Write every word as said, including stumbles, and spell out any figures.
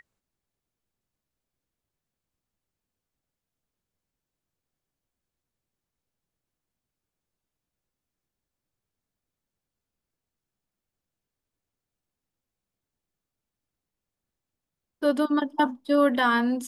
तो तुम मतलब जो डांस